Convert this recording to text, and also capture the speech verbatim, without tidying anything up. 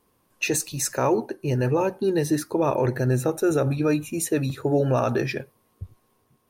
Český skaut je nevládní nezisková organizace zabývající se výchovou mládeže.